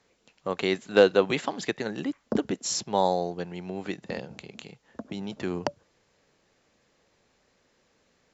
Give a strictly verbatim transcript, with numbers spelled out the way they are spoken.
Okay, the the waveform is getting a little bit small when we move it there. Okay, okay. We need to